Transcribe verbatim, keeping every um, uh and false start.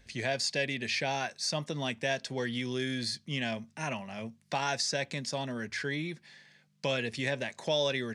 If you have steadied a shot, something like that to where you lose, you know, I don't know, five seconds on a retrieve. But if you have that quality